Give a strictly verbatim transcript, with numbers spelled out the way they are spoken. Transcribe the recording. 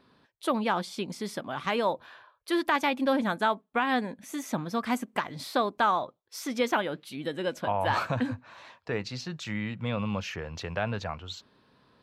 重要性是什么？还有就是大家一定都很想知道 Brian 是什么时候开始感受到世界上有局的这个存在。哦、对，其实局没有那么玄，简单的讲就是